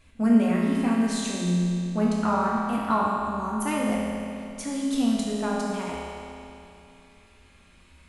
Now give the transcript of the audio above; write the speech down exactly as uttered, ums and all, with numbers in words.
When there he found the stream, went on and on alongside of it, till he came to the fountain head.